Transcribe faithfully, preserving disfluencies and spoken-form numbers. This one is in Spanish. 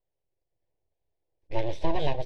Me gustaba la